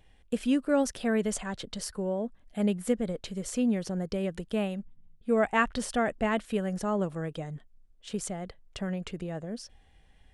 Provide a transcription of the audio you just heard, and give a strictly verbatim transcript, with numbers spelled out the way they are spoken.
If you girls carry this hatchet to school and exhibit it to the seniors on the day of the game, you are apt to start bad feelings all over again," she said, turning to the others.